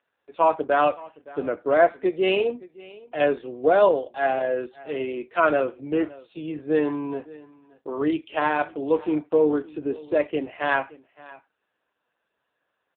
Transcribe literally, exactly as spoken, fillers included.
They talk about the Nebraska game as well as a kind of mid-season recap, looking forward to the second half